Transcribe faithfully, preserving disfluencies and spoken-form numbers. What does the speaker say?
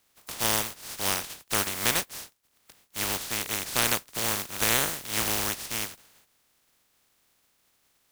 com slash thirty minutes. You will see a sign-up form there. You will receive